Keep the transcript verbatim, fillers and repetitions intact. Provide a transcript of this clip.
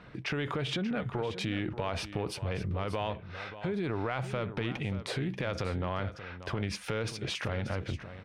Trivia question Trivia brought question to you by Sportsmate Mobile. Who did Rafa beat in two thousand nine to win his first Australian Open?